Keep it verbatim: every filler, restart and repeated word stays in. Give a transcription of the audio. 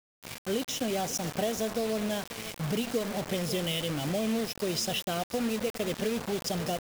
Lično ja sam prezadovoljna brigom o penzionerima. Moj muž koji sa štapom ide, kad je prvi put sam ga